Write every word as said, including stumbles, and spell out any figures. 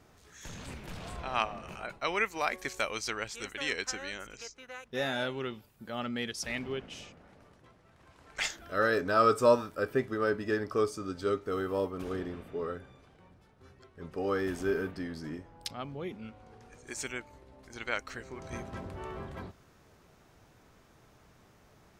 Ah, I would have liked if that was the rest of the video, to be honest. Yeah, I would have gone and made a sandwich. Alright, now it's all... I think we might be getting close to the joke that we've all been waiting for. And boy, is it a doozy. I'm waiting. Is it a... Is it about crippled people?